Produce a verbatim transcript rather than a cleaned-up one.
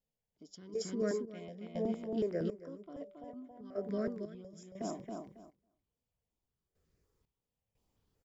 The Chinese one moved in the local platform while Bond fell.